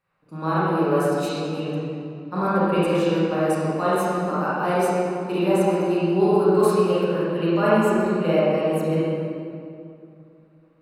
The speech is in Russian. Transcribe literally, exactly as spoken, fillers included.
Марку эластичный бинт. Аманда придерживает повязку пальцами, пока Айрис перевязывает ей голову и после некоторых колебаний закрепляет конец бинта.